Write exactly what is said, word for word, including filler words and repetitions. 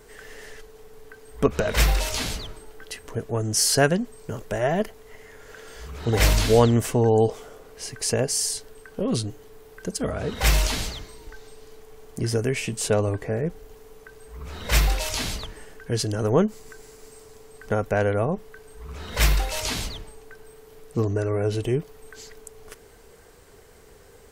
but better. two point one seven, not bad. Only have one full success. That wasn't, that's alright. These others should sell okay. There's another one. Not bad at all. Little metal residue.